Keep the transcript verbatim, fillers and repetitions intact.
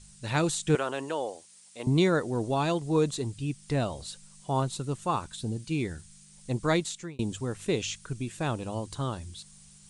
The house stood on a knoll, and near it were wild woods and deep dells, haunts of the fox and the deer, and bright streams where fish could be found at all times.